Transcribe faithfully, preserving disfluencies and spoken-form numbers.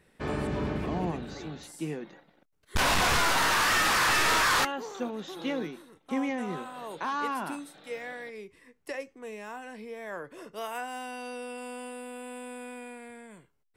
Oh, I'm so scared. That's so scary. Get me out of here. Ah! It's too scary. Take me out of here. Ah!